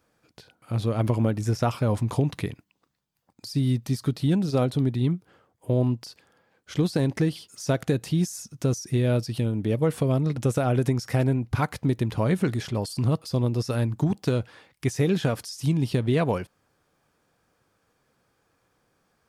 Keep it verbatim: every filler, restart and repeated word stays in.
Also einfach mal diese Sache auf den Grund gehen. Sie diskutieren das also mit ihm und schlussendlich sagt der Thies, dass er sich in einen Werwolf verwandelt, dass er allerdings keinen Pakt mit dem Teufel geschlossen hat, sondern dass er ein guter, gesellschaftsdienlicher Werwolf.